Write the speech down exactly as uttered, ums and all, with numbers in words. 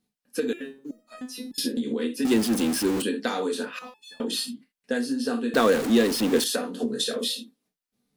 这个误判情势，以为这件事情似乎对大卫是好消息，但事实上对大卫依然是一个伤痛的消息。